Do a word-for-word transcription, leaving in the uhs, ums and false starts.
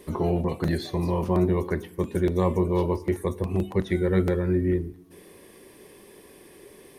abagabo bakagisoma abandi bakakifotoreza, abagabo bakifata nk'uko kigaragara n'ibindi.